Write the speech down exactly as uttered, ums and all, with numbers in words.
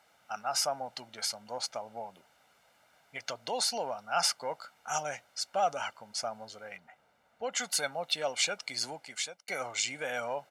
a na samotu, kde som dostal vodu. Je to doslova naskok, ale s padákom samozrejme. Počuť sem odtiaľ všetky zvuky všetkého živého